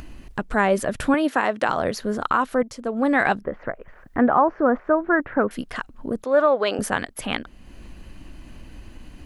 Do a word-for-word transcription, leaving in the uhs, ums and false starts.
A prize of twenty-five dollars was offered to the winner of this race, and also a silver trophy cup with little wings on its handle.